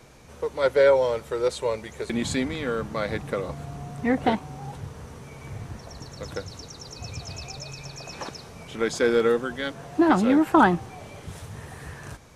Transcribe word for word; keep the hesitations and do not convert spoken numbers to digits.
Put my veil on for this one because can you see me or my head cut off? You're okay. Okay. Should I say that over again? No, you were fine.